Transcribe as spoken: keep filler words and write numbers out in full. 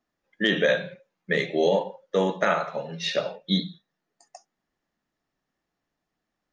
日本、美国都大同小异。